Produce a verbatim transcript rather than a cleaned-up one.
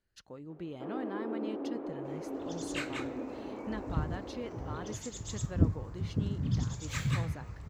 i ubijeno je najmanje četrnaest osoba. Napadač je dvadesetčetvorogodišnji David Kozak.